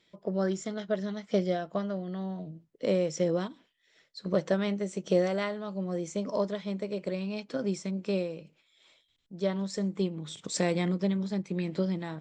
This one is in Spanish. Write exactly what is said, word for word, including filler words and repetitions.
Como dicen las personas que ya cuando uno eh, se va, supuestamente se queda el alma, como dicen otra gente que cree en esto, dicen que ya no sentimos, o sea, ya no tenemos sentimientos de nada.